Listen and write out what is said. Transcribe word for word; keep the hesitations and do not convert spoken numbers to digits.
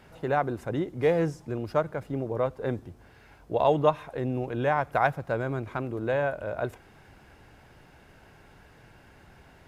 لاعب الفريق جاهز للمشاركه في مباراه امبي، واوضح انه اللاعب تعافى تماما الحمد لله. الف